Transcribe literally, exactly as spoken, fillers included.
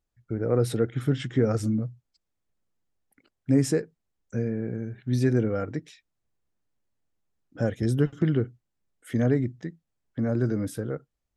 Böyle ara sıra küfür çıkıyor ağzından. Neyse e, vizeleri verdik. Herkes döküldü. Finale gittik. Finalde de mesela